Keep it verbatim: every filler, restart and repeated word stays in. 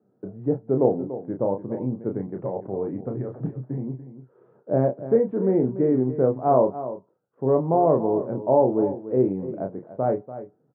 ett jättelångt citat som jag inte tänker ta på italiensk bildning. Uh, Saint Germain gave himself out for a marvel and always aimed at excite,